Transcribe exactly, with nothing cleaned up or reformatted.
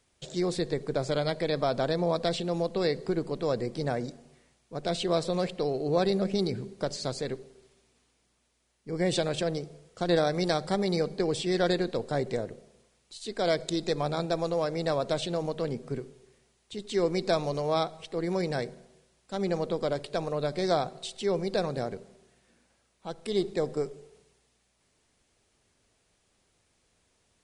引き寄せてくださらなければ誰も私のもとへ来ることはできない。私はその人を終わりの日に復活させる。預言者の書に、彼らは皆神によって教えられると書いてある。父から聞いて学んだ者は皆私のもとに来る。父を見た者は一人もいない。神のもとから来た者だけが父を見たのである。はっきり言っておく。